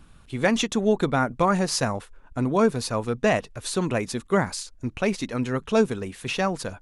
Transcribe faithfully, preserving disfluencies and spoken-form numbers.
She ventured to walk about by herself and wove herself a bed of some blades of grass and placed it under a clover leaf for shelter.